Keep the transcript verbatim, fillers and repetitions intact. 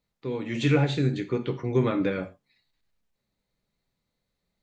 또 유지를 하시는지 그것도 궁금한데요.